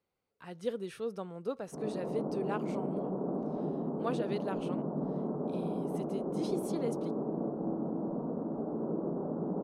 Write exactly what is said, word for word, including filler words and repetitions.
à dire des choses dans mon dos parce que j'avais de l'argent, moi. Moi, j'avais de l'argent et c'était difficile à expliquer.